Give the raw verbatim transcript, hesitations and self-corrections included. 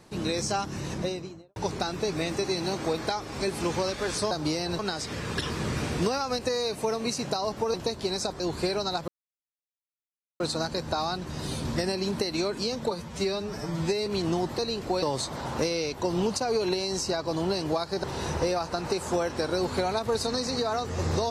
Ingresa eh, dinero constantemente teniendo en cuenta el flujo de personas. También nuevamente fueron visitados por quienes adujeron a las personas que estaban en el interior y en cuestión de minutos delincuentes eh, con mucha violencia, con un lenguaje eh, bastante fuerte, redujeron a las personas y se llevaron dos